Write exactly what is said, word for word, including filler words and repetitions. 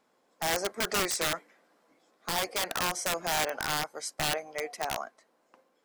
As a producer, Hyken also had an eye for spotting new talent.